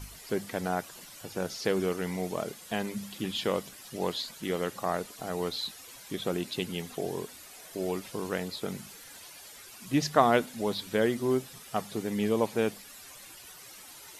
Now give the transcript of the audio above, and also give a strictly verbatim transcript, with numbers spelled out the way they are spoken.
so it can act as a pseudo removal, and Killshot was the other card I was usually changing for Hall for Ransom. This card was very good up to the middle of the